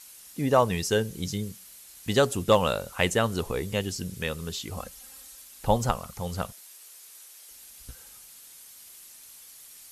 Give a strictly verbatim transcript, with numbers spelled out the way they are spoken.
遇到女生已经比较主动了，还这样子回，应该就是没有那么喜欢。通常啦，通常。